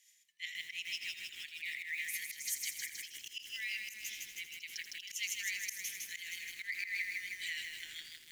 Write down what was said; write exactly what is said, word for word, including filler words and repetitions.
that may be going on in your area, such as different P E groups, maybe different music groups. I know in our area we have um,